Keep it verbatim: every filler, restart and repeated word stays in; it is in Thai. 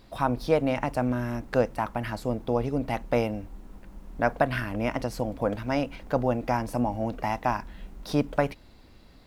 ความเครียดนี้อาจจะมาเกิดจากปัญหาส่วนตัวที่คุณแท็กเป็นแล้วปัญหานี้อาจจะส่งผลทำให้กระบวนการสมองของคุณแท็กอะคิดไป